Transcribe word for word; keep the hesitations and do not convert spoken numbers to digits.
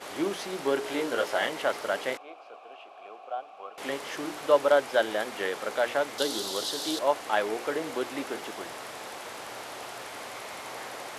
You see बर्कलीन रसायनशास्त्राचें एक सत्र शिकले उपरांत बर्कलेंत शुल्क दोबराद जाल्ल्यान जयप्रकाशाक द युनिव्हर्सिटी ऑफ आयवो कडेन बदली करची पडली.